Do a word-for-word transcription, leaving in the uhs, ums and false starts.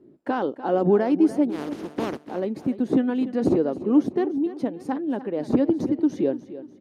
Cal elaborar i dissenyar el suport a la institucionalització del clúster mitjançant la creació d'institucions.